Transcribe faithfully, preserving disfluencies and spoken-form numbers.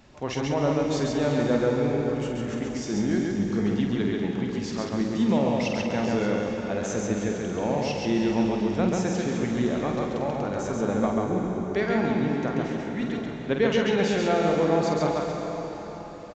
Prochainement, l'amour c'est bien, mais d'amour plus du fric c'est mieux. Une comédie, vous l'avez compris, qui sera jouée dimanche à quinze heures à la salle des Fêtes de l'Ange et le vendredi vingt-sept février à vingt heures trente à la salle de la Marbarou au Perrin, tarif huit. La Bergerie nationale relance à partir